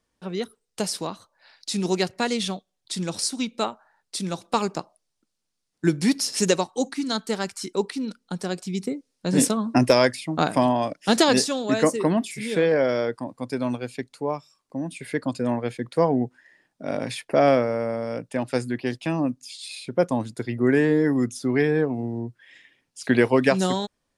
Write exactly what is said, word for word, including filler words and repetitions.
servir, t'asseoir, tu ne regardes pas les gens, tu ne leur souris pas, tu ne leur parles pas. Le but, c'est d'avoir aucune, interacti- aucune interactivité. Ah, c'est oui, ça hein Interaction. Ouais. Enfin, Interaction, mais, ouais. Mais quand, comment tu mieux. fais euh, quand, quand tu es dans le réfectoire Comment tu fais quand tu es dans le réfectoire où, euh, je sais pas, euh, tu es en face de quelqu'un, je sais pas, tu as envie de rigoler ou de sourire ou... Est-ce que les regards... Non. Se...